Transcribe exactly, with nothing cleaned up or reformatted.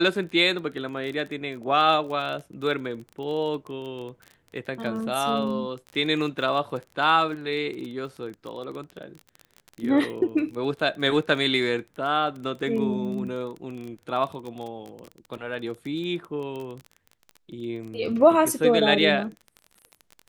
los entiendo porque la mayoría tienen guaguas, duermen poco, están cansados, ah, sí. tienen un trabajo estable y yo soy todo lo contrario. Yo me gusta me gusta mi libertad, no tengo sí. una, un trabajo como con horario fijo y sí, vos haces soy tu del horario, área ¿no?